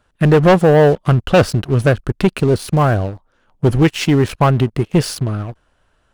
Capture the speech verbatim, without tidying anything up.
and above all unpleasant was that particular smile with which she responded to his smile.